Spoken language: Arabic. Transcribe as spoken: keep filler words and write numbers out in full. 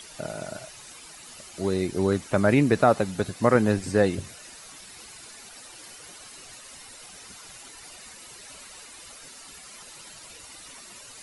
آه، و- والتمارين بتاعتك بتتمرن ازاي؟